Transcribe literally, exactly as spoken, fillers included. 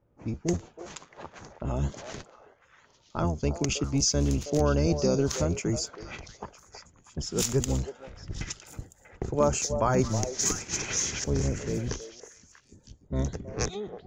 people. Uh, I don't think we should be sending foreign aid to other countries. This is a good one. Flush Biden. What do you think, baby? Huh?